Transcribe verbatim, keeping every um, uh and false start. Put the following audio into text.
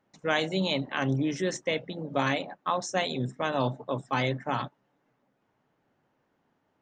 rising an unusual stepping by outside in front of a fire truck.